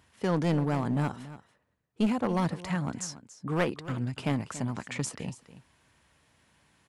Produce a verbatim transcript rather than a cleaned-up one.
filled in well enough. He had a lot of talents, great on mechanics and electricity.